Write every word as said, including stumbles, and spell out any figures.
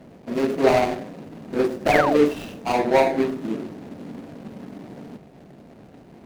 in this land to establish our walk with you.